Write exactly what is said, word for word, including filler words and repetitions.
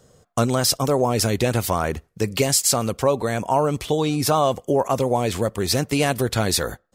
Unless otherwise identified, the guests on the program are employees of or otherwise represent the advertiser.